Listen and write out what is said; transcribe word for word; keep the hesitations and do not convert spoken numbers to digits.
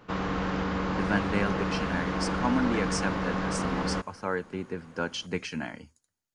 The Van Baerle dictionary is commonly accepted as the most authoritative Dutch dictionary.